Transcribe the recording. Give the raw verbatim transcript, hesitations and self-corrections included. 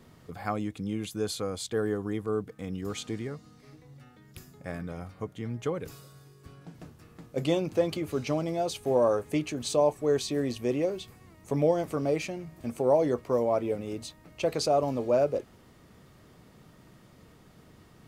of how you can use this uh, stereo reverb in your studio, and uh, hope you enjoyed it. Again, thank you for joining us for our featured software series videos. For more information and for all your pro audio needs, check us out on the web at